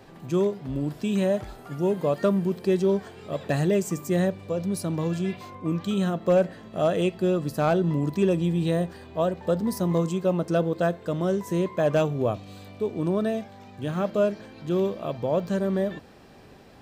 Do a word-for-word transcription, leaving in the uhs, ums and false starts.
जो मूर्ति है वो गौतम बुद्ध के जो पहले शिष्य हैं पद्म संभव जी, उनकी यहाँ पर एक विशाल मूर्ति लगी हुई है। और पद्म संभव जी का मतलब होता है कमल से पैदा हुआ। तो उन्होंने यहाँ पर जो बौद्ध धर्म है